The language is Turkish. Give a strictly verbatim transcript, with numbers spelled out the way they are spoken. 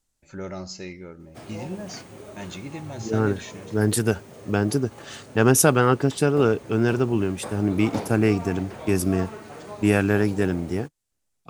Floransa'yı görmeye. Gidilmez. Bence gidilmez. Sen yani, ne düşünüyorsun? Bence de. Bence de. Ya mesela ben arkadaşlara da öneride buluyorum işte hani bir İtalya'ya gidelim gezmeye. Bir yerlere gidelim diye.